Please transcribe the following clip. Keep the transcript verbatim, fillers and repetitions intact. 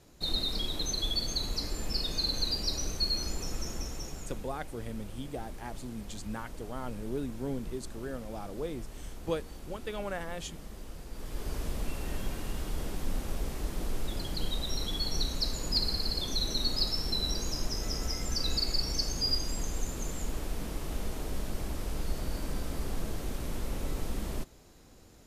to block for him, and he got absolutely just knocked around, and it really ruined his career in a lot of ways. But one thing I want to ask you,